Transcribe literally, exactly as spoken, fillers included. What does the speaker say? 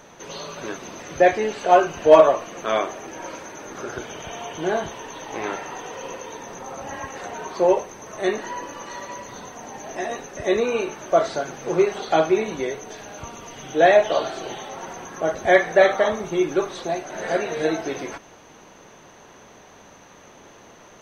Yeah. That is called borrow. Oh. No? Yeah. So, and, and any person who is ugly yet, black also, but at that time he looks like very, very beautiful.